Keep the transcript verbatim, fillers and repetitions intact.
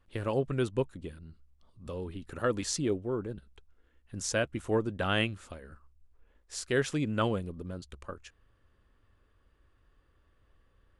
He had opened his book again, though he could hardly see a word in it, and sat before the dying fire, scarcely knowing of the men's departure.